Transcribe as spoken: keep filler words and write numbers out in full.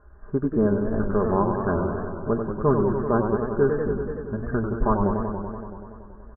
He begins after a long silence when Sempronius rises thirsty and turns upon him.